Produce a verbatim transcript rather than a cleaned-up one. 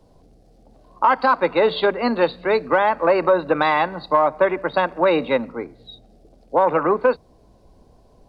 Our topic is, should industry grant labor's demands for a thirty percent wage increase? Walter Reuther.